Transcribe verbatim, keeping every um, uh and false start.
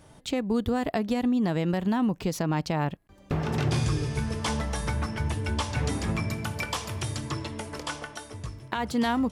છે બુધવાર અગિયારમી નવેમ્બરના મુખ્ય સમાચાર. આજના